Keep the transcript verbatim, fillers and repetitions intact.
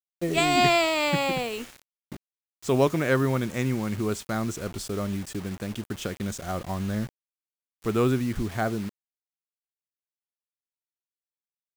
Yay! So welcome to everyone and anyone who has found this episode on YouTube, and thank you for checking us out on there. For those of you who haven't